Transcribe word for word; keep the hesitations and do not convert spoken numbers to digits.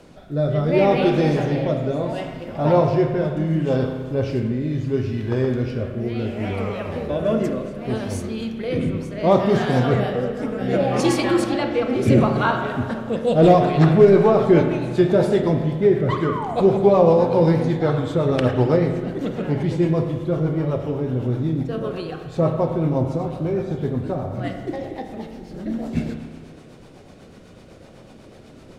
La variante oui, oui, des, des pas de danse. Ouais, alors j'ai perdu la, la chemise, le gilet, le chapeau, oui, la culotte. Bon, ben on y va. Un slip, les chaussettes. Ah, tout ce qu'on veut. Si c'est tout ce qu'il a perdu, c'est pas grave. Alors, vous pouvez voir que c'est assez compliqué parce que pourquoi aurait-il perdu ça dans la forêt? Et puis c'est moi qui te fais revenir la forêt de la voisine. Ça n'a pas tellement de sens, mais c'était comme ça. Ouais.